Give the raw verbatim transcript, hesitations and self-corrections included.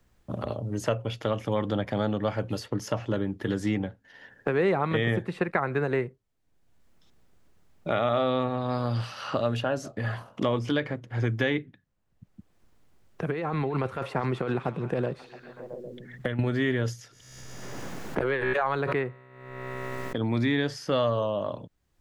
آه، من ساعة ما اشتغلت برضه أنا كمان، والواحد مسحول سحلة بنت لذينة. طب ايه يا عم، انت سبت إيه؟ الشركة عندنا ليه؟ آه آه، مش عايز. لو قلت لك هت... هتتضايق. طب ايه يا عم، قول ما تخافش يا عم، مش هقول لحد، ما تقلقش. المدير يا اسطى. طب ايه عمل لك ايه؟ المدير يا اسطى